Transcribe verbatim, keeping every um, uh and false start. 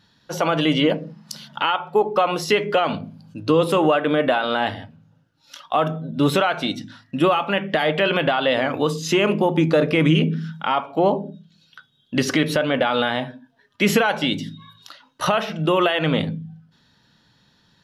समझ लीजिए, आपको कम से कम दो सौ वर्ड में डालना है। और दूसरा चीज़, जो आपने टाइटल में डाले हैं वो सेम कॉपी करके भी आपको डिस्क्रिप्शन में डालना है। तीसरा चीज़, फर्स्ट दो लाइन में